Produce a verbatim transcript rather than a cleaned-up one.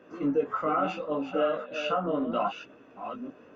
In the crash of the Shenandoah,